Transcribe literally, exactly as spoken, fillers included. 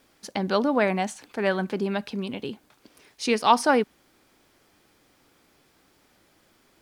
and build awareness for the lymphedema community. She is also a